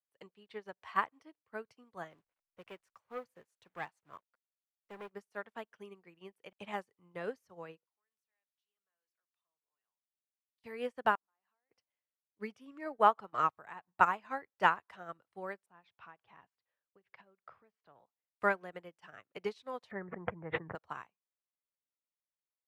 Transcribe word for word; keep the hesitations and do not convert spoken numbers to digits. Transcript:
and features a patented protein blend that gets closest to breast milk. They're made with certified clean ingredients. It, it has no soy, corn syrup, G M Os, or palm oil. Curious about ByHeart? Redeem your welcome offer at byheart.com forward slash podcast with code CRYSTAL for a limited time. Additional terms and conditions apply.